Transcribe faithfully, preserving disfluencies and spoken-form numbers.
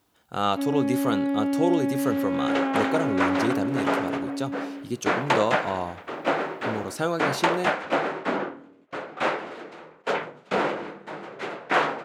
uh, totally different, uh, totally different from mine. 내 거랑 완전히 다르네 이렇게 말하고 있죠. 이게 조금 더 어, 뭐로 사용하기가 쉽네.